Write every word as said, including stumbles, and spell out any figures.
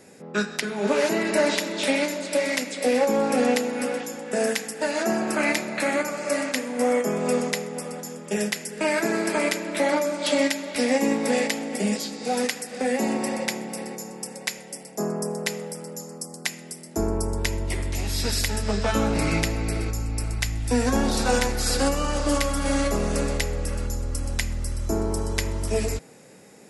But the way that she treats me, it's better than every girl in the world. And every girl she gave me is like baby. Your kisses in my body feels like summer. They